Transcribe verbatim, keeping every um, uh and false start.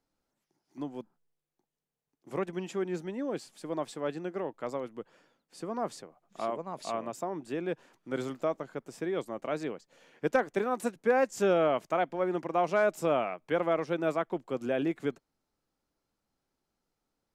ну вот, вроде бы ничего не изменилось, всего-навсего один игрок, казалось бы, всего-навсего. Всего-навсего. А, а на самом деле на результатах это серьезно отразилось. Итак, тринадцать пять, вторая половина продолжается. Первая оружейная закупка для Liquid